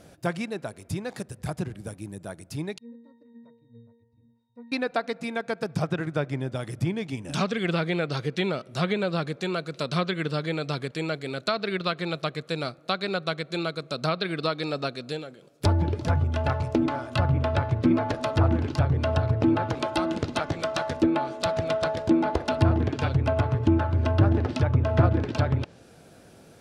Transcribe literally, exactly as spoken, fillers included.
Dagine dagi tina kata tatari dagine dagi tina Tina taketina kata dhadri dagina dagetina gina. Dhadri dagina dagetina, dagina dagetina kata dhadri dagina dagetina gina. Tadri dagina taketina, takina dagetina kata dhadri dagina dagetina gina. Dhadri dagina dagetina, dagina dagetina kata dhadri dagina dagetina gina. Dhadri dagina dagetina, dagina dagetina kata dhadri dagina dagetina gina. Dhadri dagina, dhadri dagina.